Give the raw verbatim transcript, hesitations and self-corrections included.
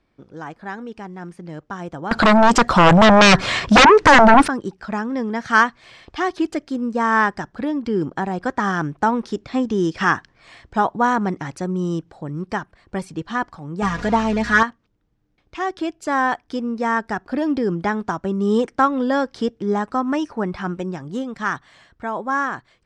หลายครั้งมีการนำเสนอไปแต่ว่าครั้งนี้จะขอนำมาย้ำเตือนผู้ฟังอีกครั้งหนึ่งนะคะถ้าคิดจะกินยากับเครื่องดื่มอะไรก็ตามต้องคิดให้ดีค่ะเพราะว่ามันอาจจะมีผลกับประสิทธิภาพของยาก็ได้นะคะถ้าคิดจะกินยากับเครื่องดื่มดังต่อไปนี้ต้องเลิกคิดแล้วก็ไม่ควรทำเป็นอย่างยิ่งค่ะเพราะว่า